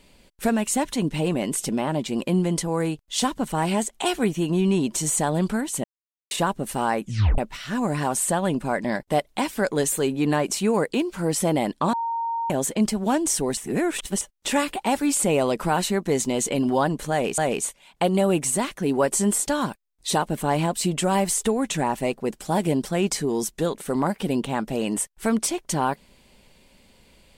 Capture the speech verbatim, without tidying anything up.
From accepting payments to managing inventory, Shopify has everything you need to sell in person. Shopify, a powerhouse selling partner that effortlessly unites your in-person and online sales into one source. Track every sale across your business in one place and know exactly what's in stock. Shopify helps you drive store traffic with plug-and-play tools built for marketing campaigns from TikTok